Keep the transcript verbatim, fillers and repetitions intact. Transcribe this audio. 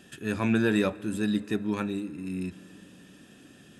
e, hamleler yaptı. Özellikle bu hani e,